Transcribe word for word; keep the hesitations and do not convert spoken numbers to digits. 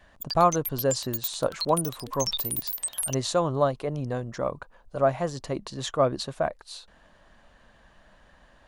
The powder possesses such wonderful properties and is so unlike any known drug that I hesitate to describe its effects.